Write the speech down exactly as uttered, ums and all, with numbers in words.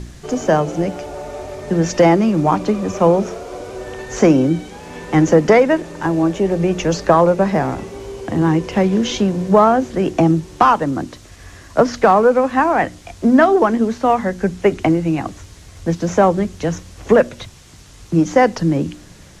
to Selznick, who was standing and watching this whole scene, and said, David, I want you to meet your Scarlett O'Hara. And I tell you, she was the embodiment of Scarlett O'Hara. No one who saw her could think anything else. Mister Selznick just flipped. He said to me,